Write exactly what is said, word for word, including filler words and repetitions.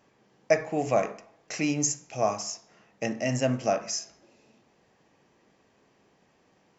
Ocuvite, Cleanz Plus, and Enzyplex.